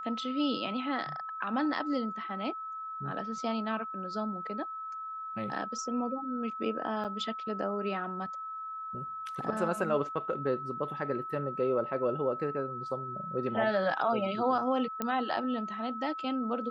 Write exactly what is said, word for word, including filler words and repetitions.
كانش فيه يعني، احنا عملنا قبل الامتحانات مم. على اساس يعني نعرف النظام وكده. ايوه. آه، بس الموضوع مش بيبقى بشكل دوري عامة. مم. كنت بحسب مثلا آه، لو بتفكر بتظبطوا حاجه للترم الجاي ولا حاجه، ولا هو كده كده النظام ودي لا معاكم؟ لا لا اه يعني هو هو الاجتماع اللي قبل الامتحانات ده كان برضو